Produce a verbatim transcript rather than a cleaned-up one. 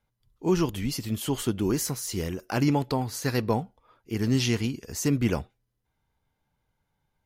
Aujourd'hui, c'est une source d'eau essentielle alimentant Seremban et le Negeri Sembilan.